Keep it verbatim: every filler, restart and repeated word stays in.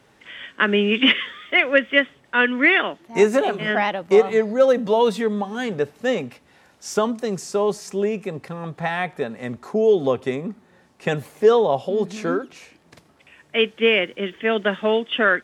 I mean, you just, it was just unreal. That's Isn't it incredible? It, it really blows your mind to think something so sleek and compact and, and cool looking can fill a whole mm-hmm. church. It did. It filled the whole church.